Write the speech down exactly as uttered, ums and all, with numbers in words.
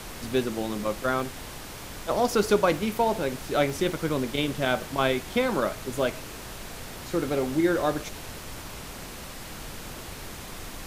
is visible in the above ground. And also, so by default, I can, see, I can see if I click on the game tab, my camera is like sort of at a weird arbitrary